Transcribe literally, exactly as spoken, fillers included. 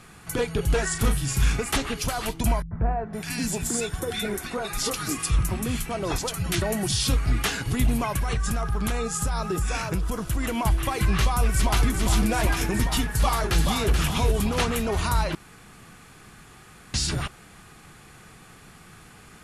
Bake the best cookies. Let's take a travel through my past. These evil being fake and express cookies. Police trying to arrest me, almost shook me. Reading my rights and I remain silent. And for the freedom I fight and violence, my peoples unite. And we keep firing, yeah. Hold on, ain't no hiding.